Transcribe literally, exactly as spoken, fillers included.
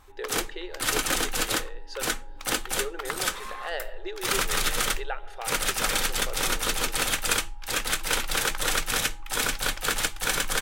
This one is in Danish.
det er okay, og det er sådan i jævne mellemrum, der er liv i det, men det er langt fra det samme som folk.